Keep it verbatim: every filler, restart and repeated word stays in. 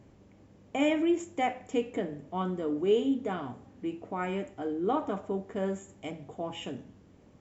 every step taken on the way down required a lot of focus and caution